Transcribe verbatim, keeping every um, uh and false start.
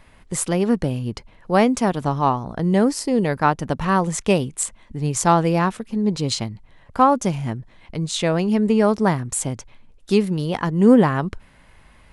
The slave obeyed, went out of the hall, and no sooner got to the palace gates than he saw the African magician, called to him, and showing him the old lamp, said, "Give me a new lamp."